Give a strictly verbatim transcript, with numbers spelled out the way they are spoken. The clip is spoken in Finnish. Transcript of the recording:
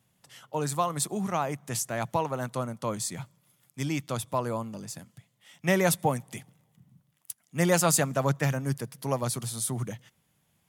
olisi valmis uhraa itsestä ja palvelen toinen toisia, niin liitto olisi paljon onnellisempi. Neljäs pointti. Neljäs asia, mitä voit tehdä nyt, että tulevaisuudessa on suhde.